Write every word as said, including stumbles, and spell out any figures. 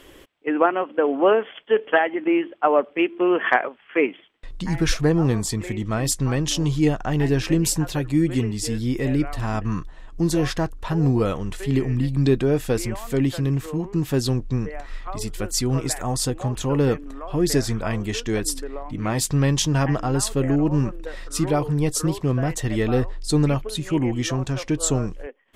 is one of the worst tragedies our people have faced. Die Überschwemmungen sind für die meisten Menschen hier eine der schlimmsten Tragödien, die sie je erlebt haben. Unsere Stadt Pannur und viele umliegende Dörfer sind völlig in den Fluten versunken. Die Situation ist außer Kontrolle. Häuser sind eingestürzt. Die meisten Menschen haben alles verloren. Sie brauchen jetzt nicht nur materielle, sondern auch psychologische Unterstützung.